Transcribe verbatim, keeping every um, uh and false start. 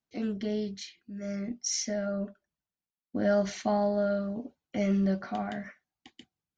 engagement, so we'll follow in the car.